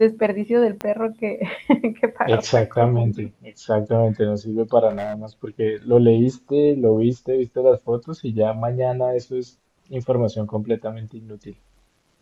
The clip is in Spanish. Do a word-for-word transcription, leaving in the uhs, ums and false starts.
desperdicio del perro que, que para otra cosa. Exactamente, exactamente, no sirve para nada más porque lo leíste, lo viste, viste las fotos y ya mañana eso es información completamente inútil.